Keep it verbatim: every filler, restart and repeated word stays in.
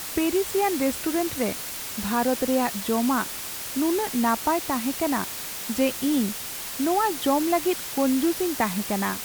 Persian restaurant ᱨᱮ ᱵᱷᱟᱨᱚᱛ ᱨᱮᱭᱟᱜ ᱡᱚᱢᱟᱜ ᱱᱩᱱᱟᱹᱜ ᱱᱟᱯᱟᱭ ᱛᱟᱦᱮᱸ ᱠᱟᱱᱟ ᱡᱮ ᱤᱧ ᱱᱚᱶᱟ ᱡᱚᱢ ᱞᱟᱹᱜᱤᱫ ᱠᱚᱧᱡᱩᱥᱤᱧ ᱛᱟᱦᱮᱸ ᱠᱟᱱᱟ ᱾